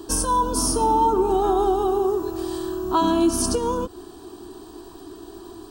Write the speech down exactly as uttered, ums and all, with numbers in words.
some sorrow, I still